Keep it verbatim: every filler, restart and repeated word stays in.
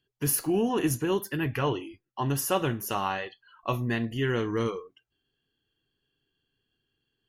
The school is built in a gully on the southern side of Mangira Road.